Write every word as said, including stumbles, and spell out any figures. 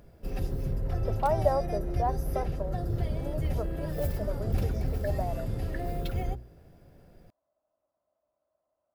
To find out the exact threshold, you need to repeat this in a reproducible manner.